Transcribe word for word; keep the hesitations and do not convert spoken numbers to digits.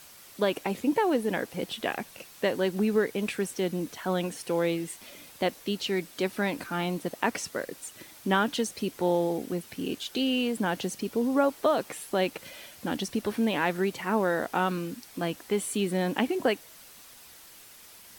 like, I think that was in our pitch deck, that like we were interested in telling stories that featured different kinds of experts, not just people with P H Ds, not just people who wrote books, like not just people from the ivory tower. Um, like this season, I think like